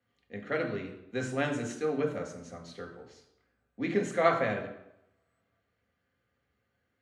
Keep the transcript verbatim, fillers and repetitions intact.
Incredibly, this lens is still with us in some circles. We can scoff at it.